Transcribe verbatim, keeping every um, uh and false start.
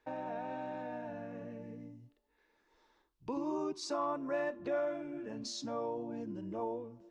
Boots on red dirt and snow in the north,